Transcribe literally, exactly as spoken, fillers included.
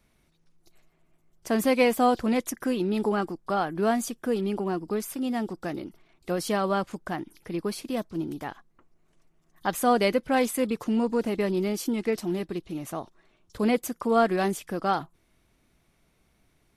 전 세계에서 도네츠크 인민공화국과 루안시크 인민공화국을 승인한 국가는 러시아와 북한 그리고 시리아뿐입니다. 앞서 네드 프라이스 미 국무부 대변인은 십육 일 정례 브리핑에서 도네츠크와 루안시크가